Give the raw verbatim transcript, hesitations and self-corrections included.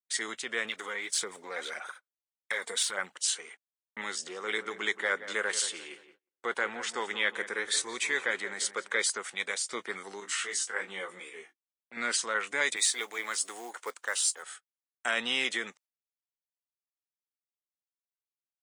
Если у тебя не двоится в глазах. Это санкции. Мы сделали дубликат для России. Потому что в некоторых случаях один из подкастов недоступен в лучшей стране в мире. Наслаждайтесь любым из двух подкастов. А не один.